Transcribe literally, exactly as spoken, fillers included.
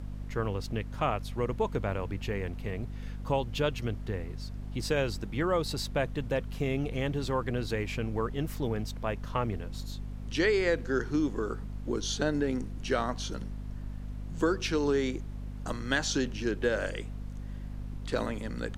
Journalist Nick Kotz wrote a book about L B J and King called Judgment Days. He says the Bureau suspected that King and his organization were influenced by communists. J. Edgar Hoover was sending Johnson virtually a message a day telling him that